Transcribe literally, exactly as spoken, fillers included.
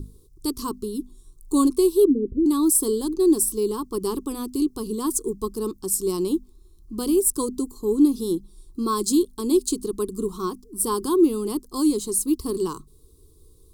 तथापि, कोणतेही मोठे नाव संलग्न नसलेला पदार्पणातील पहिलाच उपक्रम असल्याने बरेच कौतुक होऊनही माज़ी अनेक चित्रपटगृहात जागा मिळवण्यात अयशस्वी ठरला.